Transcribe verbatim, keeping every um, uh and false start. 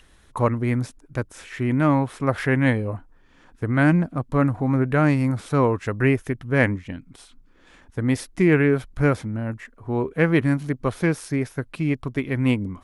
Convinced that she knows Lacheneur, the man upon whom the dying soldier breathed vengeance, the mysterious personage who evidently possesses the key to the enigma.